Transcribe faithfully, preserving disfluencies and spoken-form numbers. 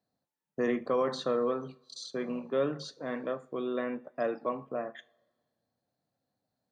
They recorded several singles and a full-length album, Flash!